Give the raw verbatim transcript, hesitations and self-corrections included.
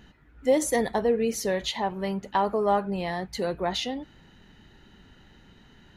This and other research have linked algolagnia to aggression.